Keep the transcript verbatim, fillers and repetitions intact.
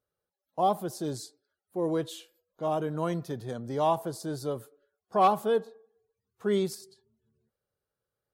offices for which God anointed him, the offices of prophet, priest,